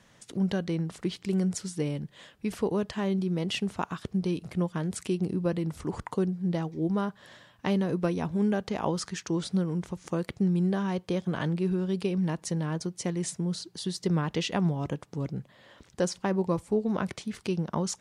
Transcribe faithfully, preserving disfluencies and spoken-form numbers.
unter den Flüchtlingen zu säen. Wir verurteilen die menschenverachtende Ignoranz gegenüber den Fluchtgründen der Roma, einer über Jahrhunderte ausgestoßenen und verfolgten Minderheit, deren Angehörige im Nationalsozialismus systematisch ermordet wurden. Das Freiburger Forum, aktiv gegen Ausgrenzung